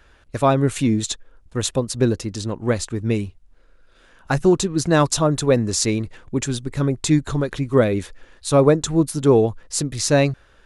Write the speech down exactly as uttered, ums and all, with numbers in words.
If I am refused, the responsibility does not rest with me. I thought it was now time to end the scene, which was becoming too comically grave, so I went towards the door, simply saying,